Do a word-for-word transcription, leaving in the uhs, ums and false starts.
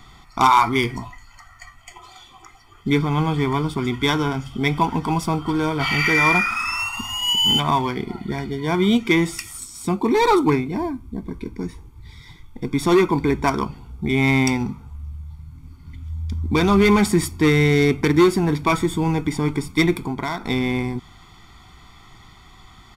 Ah, viejo. Viejo, no nos llevó a las olimpiadas. ¿Ven cómo, cómo son culeros la gente de ahora? No, güey. Ya, ya, ya vi que es, son culeros, güey. Ya, ya para qué, pues. Episodio completado. Bien. Bueno, gamers, este... Perdidos en el Espacio es un episodio que se tiene que comprar. Eh...